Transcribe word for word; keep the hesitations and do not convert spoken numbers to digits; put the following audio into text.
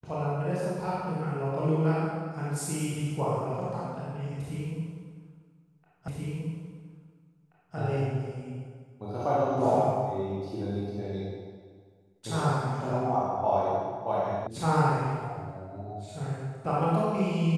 พอเราไม่ได้สักพักหนึ่งเราก็รู้ว่าอัน C ดีกว่าเราก็ตัดอัน A ทิ้งทิ้งอะไรอย่างนี้มันค่อยๆทดลองไปทีละนิดทีละนิดใช่ระหว่างปล่อยปล่อยอันใช่ใช่แต่มันต้องมี